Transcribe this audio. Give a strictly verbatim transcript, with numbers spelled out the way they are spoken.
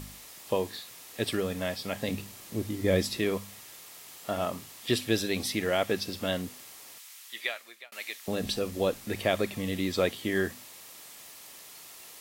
folks. It's really nice, and I think with you guys too. Um, just visiting Cedar Rapids has been. You've got we've gotten a good glimpse of what the Catholic community is like here.